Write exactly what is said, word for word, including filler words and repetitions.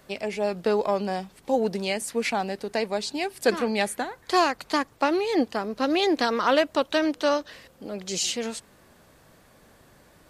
Że był on w południe słyszany tutaj właśnie w centrum tak, miasta? Tak, tak, pamiętam, pamiętam, ale potem to no, gdzieś się roz...